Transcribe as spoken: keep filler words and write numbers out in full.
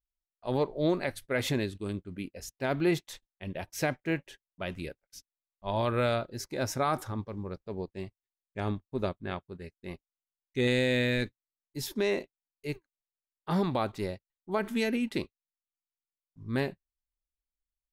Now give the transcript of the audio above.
our own expression is going to be established and accepted by the others. और इसके असरात हम पर मुरतब होते हैं कि हम खुद अपने आप को देखते हैं कि इसमें एक अहम बात यह है व्हाट वी आर ईटिंग। मैं